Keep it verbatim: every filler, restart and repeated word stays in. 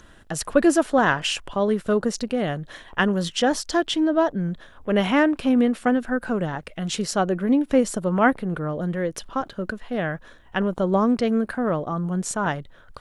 As quick as a flash, Polly focused again and was just touching the button when a hand came in front of her Kodak and she saw the grinning face of a Marken girl under its pot hook of hair and with a long dangling curl on one side,